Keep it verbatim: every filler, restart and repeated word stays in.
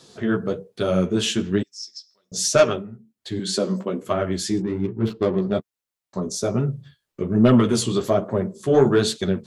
here, but uh, this should read six point seven to seven point five. You see the risk level is not six point seven, but remember this was a five point four risk and it